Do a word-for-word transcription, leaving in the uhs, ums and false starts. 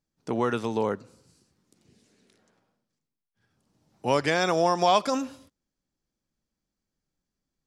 The word of the Lord. Well, again, a warm welcome.